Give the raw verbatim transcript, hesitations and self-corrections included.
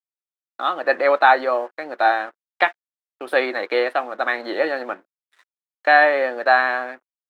Đó, người ta đeo tai vô, cái người ta cắt sushi này kia xong người ta mang dĩa cho mình. Cái người ta